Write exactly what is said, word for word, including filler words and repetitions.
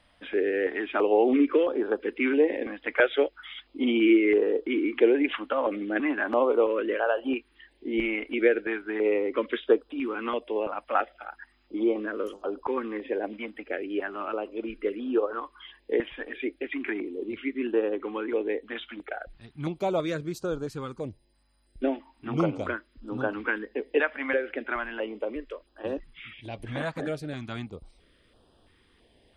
es, eh, es algo único, irrepetible en este caso, y, y que lo he disfrutado a mi manera, ¿no? Pero llegar allí y, y ver desde con perspectiva, ¿no? Toda la plaza llena, los balcones, el ambiente que había, ¿no? La griterío, ¿no? Es, es, es increíble, difícil de, como digo, de, de explicar. ¿Nunca lo habías visto desde ese balcón? No, nunca, nunca, nunca, nunca. nunca. Era la primera vez que entraba en el ayuntamiento, ¿eh? La primera vez que entrabas en el ayuntamiento.